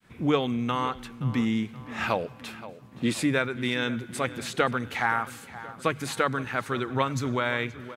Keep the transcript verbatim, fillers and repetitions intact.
will not be helped. You see that at the end? It's like the stubborn calf. It's like the stubborn heifer that runs away